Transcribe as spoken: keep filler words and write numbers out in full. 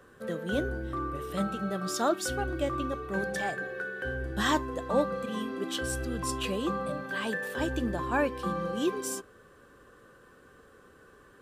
the wind preventing themselves from getting a pro-tan. But the oak tree, which stood straight and tried fighting the hurricane winds,